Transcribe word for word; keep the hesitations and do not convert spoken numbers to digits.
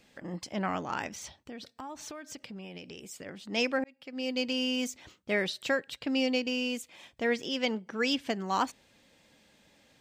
in our lives. There's all sorts of communities. There's neighborhood communities. There's church communities. There's even grief and loss